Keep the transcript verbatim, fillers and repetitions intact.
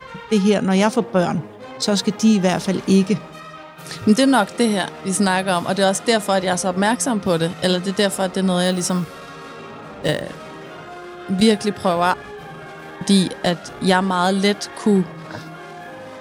det her, når jeg får børn, så skal de i hvert fald ikke. Men det er nok det her, vi snakker om, og det er også derfor, at jeg er så opmærksom på det, eller det er derfor, at det er noget, jeg ligesom øh, virkelig prøver, fordi at jeg meget let kunne